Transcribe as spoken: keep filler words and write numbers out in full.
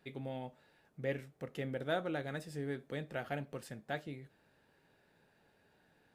Y como ver, porque en verdad las ganancias se pueden trabajar en porcentaje.